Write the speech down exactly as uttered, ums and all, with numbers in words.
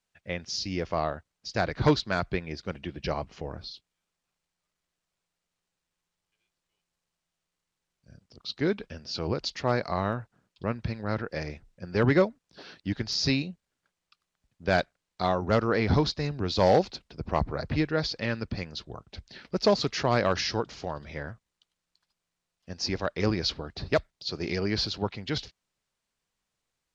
and see if our static host mapping is going to do the job for us. That looks good. And so let's try our run ping router A. And there we go. You can see that our router A host name resolved to the proper I P address and the pings worked. Let's also try our short form here and see if our alias worked. Yep, so the alias is working just